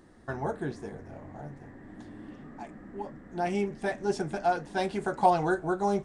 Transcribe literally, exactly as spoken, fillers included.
workers there, though, aren't they? I, well, Naheem, th listen, th uh, thank you for calling. We're, we're going